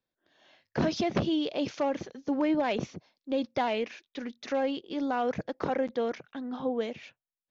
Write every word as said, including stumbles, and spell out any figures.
Collodd hi ei ffordd ddwywaith neu dair drwy droi i lawr y coridor anghywir.